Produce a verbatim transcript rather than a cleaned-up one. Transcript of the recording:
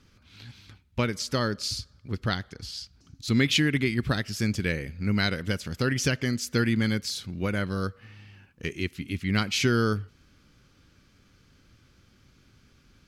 But it starts with practice. So make sure to get your practice in today, no matter if that's for thirty seconds, thirty minutes, whatever. If if you're not sure,